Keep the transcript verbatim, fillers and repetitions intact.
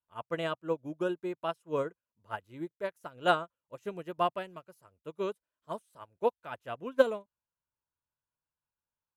आपणें आपलो Google pay password भाजी विकप्याक सांगला अशें म्हज्या बापायन म्हाका सांगतकच हांव सामको काचाबूल जालों.